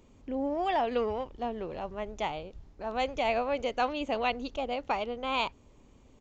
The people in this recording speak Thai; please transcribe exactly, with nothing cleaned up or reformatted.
รู้เรารู้เรารู้เรามั่นใจเรามั่นใจว่ามันจะต้องมีสักวันที่แกได้ไปแน่